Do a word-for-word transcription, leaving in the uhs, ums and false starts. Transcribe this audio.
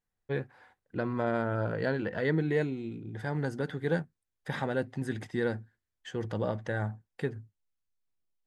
لما يعني الايام اللي هي اللي فيها مناسبات وكده، في حملات تنزل كتيره، شرطه بقى بتاع كده.